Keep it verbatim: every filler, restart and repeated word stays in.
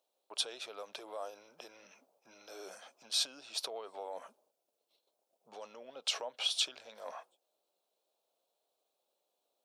reportage, eller om det var en, en, en, øh, en sidehistorie, hvor, hvor nogle af Trumps tilhængere